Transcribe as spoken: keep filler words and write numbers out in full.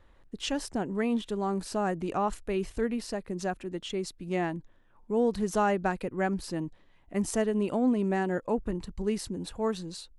The chestnut ranged alongside the off-bay thirty seconds after the chase began, rolled his eye back at Remsen, and said in the only manner open to policemen's horses,